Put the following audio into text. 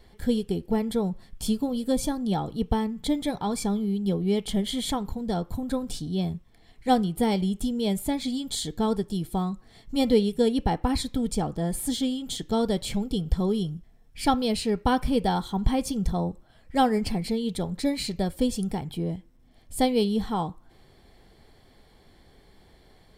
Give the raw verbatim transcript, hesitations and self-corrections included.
可以给观众提供一个像鸟一般真正翱翔于纽约城市上空的空中体验，让你在离地面三十英尺高的地方，面对一个一百八十度角的四十英尺高的穹顶投影，上面是 八 K 的航拍镜头，让人产生一种真实的飞行感觉。三月一号